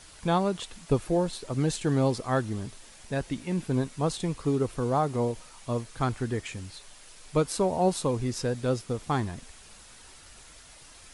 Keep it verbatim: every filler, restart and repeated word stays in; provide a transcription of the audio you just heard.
acknowledged the force of Mister Mill's argument that the infinite must include a farrago of contradictions. But so also, he said, does the finite.